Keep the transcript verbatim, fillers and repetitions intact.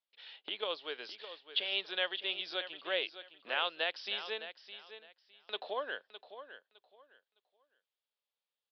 He goes with his goes with chains his and everything. Chains he's, looking everything. he's looking great. Now next season, now next season, in the corner. In the corner. In the corner.